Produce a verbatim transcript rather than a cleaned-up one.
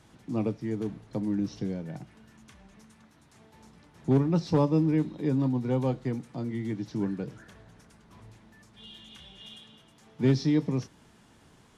നടത്തിയതും കമ്മ്യൂണിസ്റ്റുകാരാണ്. പൂർണ്ണ സ്വാതന്ത്ര്യം എന്ന മുദ്രാവാക്യം അംഗീകരിച്ചുകൊണ്ട് ദേശീയ പ്രസ്